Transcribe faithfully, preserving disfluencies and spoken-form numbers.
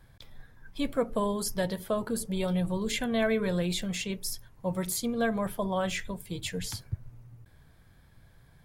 He proposed that the focus be on evolutionary relationships over similar morphological features.